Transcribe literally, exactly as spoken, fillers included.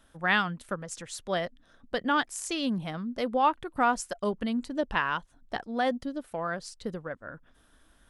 around for Mister Split, but not seeing him, they walked across the opening to the path that led through the forest to the river.